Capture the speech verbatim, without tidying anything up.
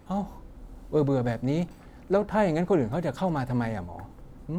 เอ้าเบื่อเบื่อแบบนี้แล้วถ้าอย่างนั้นคนอื่นเขาจะเข้ามาทำไมอะหมอ